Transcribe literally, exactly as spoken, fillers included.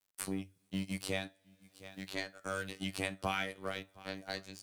You you can't you can't you can't earn it. You can't buy it, right? And I just